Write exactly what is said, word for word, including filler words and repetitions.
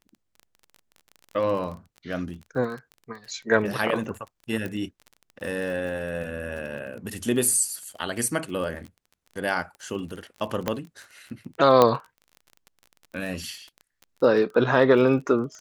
اه جنبي. تمام. ماشي جنبك الحاجة اللي اهو. انت بتفكر فيها دي آه بتتلبس على جسمك، اللي هو يعني دراعك، شولدر، ابر بودي؟ اه. ماشي. طيب الحاجة اللي انت